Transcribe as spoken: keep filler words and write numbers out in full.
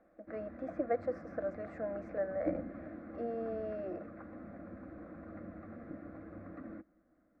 И ти си вече с различно мислене и